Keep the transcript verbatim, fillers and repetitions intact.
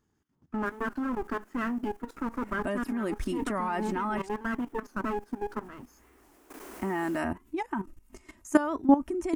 Mandatua bukatzean Gipuzkoako batzar. But it's really Pete George, and I like. And uh, yeah, so we'll continue.